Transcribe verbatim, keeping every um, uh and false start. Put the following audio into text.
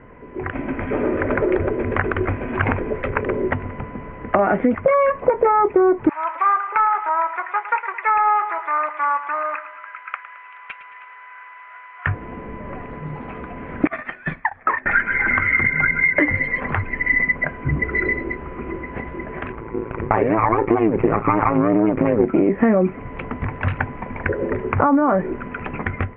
Oh, I think... Right, yeah, I want to play with you. I, can't, I really want to play with you. Hang on. Oh no.